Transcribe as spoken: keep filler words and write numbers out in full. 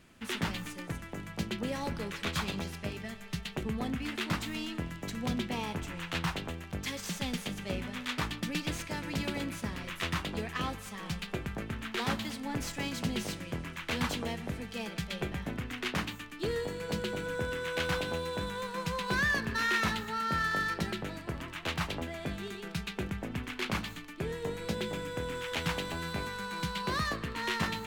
Consequences. We all go through changes, baby. From one beautiful dream to one bad dream. Touch senses, baby. Rediscover your insides, your outside. Life is one strange mystery. Don't you ever forget it, baby.